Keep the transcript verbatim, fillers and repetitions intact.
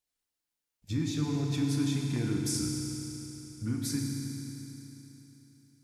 重症の中枢神経ループスループス